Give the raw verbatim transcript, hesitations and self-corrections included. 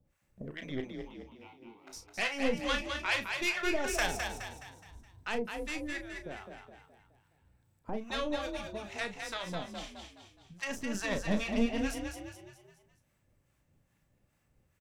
Anyways, Mike, I figured this out. I figured this out. I know that we've had so much. This is it. I mean, and this,